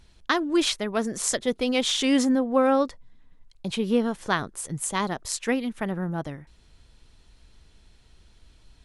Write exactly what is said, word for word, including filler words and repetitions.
I wish there wasn't such a thing as shoes in the world." And she gave a flounce and sat up straight in front of her mother.